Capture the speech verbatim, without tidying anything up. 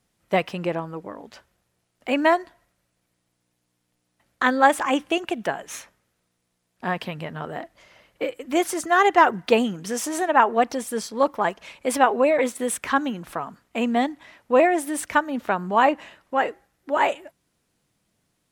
that can get on the world. Amen? Unless I think it does. I can't get all that. It, this is not about games. This isn't about what does this look like. It's about where is this coming from. Amen? Where is this coming from? Why, why, why,